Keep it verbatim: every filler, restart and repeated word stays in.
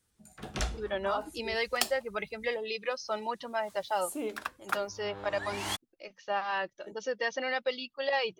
libro, ¿no? Ah, sí. Y me doy cuenta que, por ejemplo, los libros son mucho más detallados. Sí. Entonces, para con... Exacto. Entonces te hacen una película y